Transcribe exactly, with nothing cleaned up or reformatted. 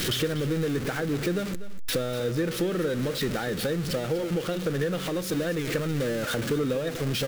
مشكله ما بين الاتحاد وكده، فزير فور الماتش يتعاد فاهم. فهو المخالفه من هنا خلاص الاهلي كمان خلف له اللوائح ومش